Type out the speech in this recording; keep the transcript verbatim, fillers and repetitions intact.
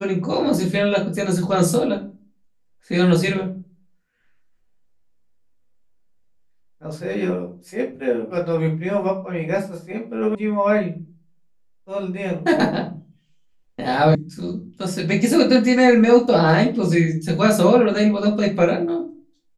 Pero incómodo, si al final las cuestiones se juegan solas, si no, no sirve. No sé, yo siempre, cuando mis primos van para mi casa, siempre lo mismo ahí, todo el día, como, Ah, tú- entonces, ¿ves que esa cuestión tiene el modo auto? Ay, pues si se juega solo, le das el botón para disparar, ¿no?